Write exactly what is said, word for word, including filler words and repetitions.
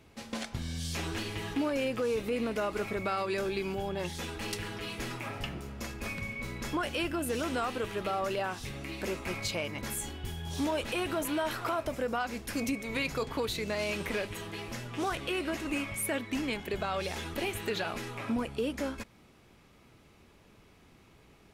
Moj ego je vedno dobro prebavljal limone. Moj ego zelo dobro prebavlja prepečenec. Moj ego z lahkoto prebavi tudi dve kokoši naenkrat. Moj ego tudi sardine prebavlja brez težav. Moj ego